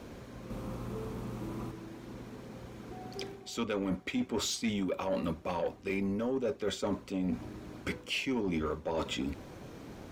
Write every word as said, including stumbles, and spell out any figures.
so that when people see you out and about, they know that there's something peculiar about you.